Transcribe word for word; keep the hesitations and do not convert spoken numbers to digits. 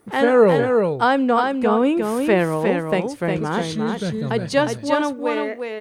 Feral. Feral. I'm not I'm going, not going feral. feral. Thanks very Thanks much. Very much. I just, just want to wear